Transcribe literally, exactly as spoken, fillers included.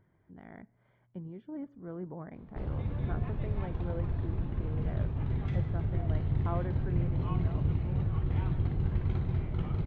in there. And usually it's really boring titles. It's not something like really super creative. It's something like how to create an email